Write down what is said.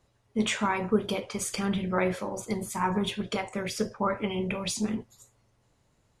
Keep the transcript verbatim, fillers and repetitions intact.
The tribe would get discounted rifles and Savage would get their support and endorsement.